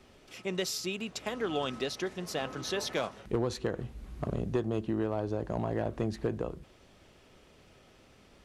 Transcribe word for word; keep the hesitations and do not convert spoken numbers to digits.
in the seedy Tenderloin district in San Francisco. It was scary. I mean, it did make you realize, like, oh my God, things could,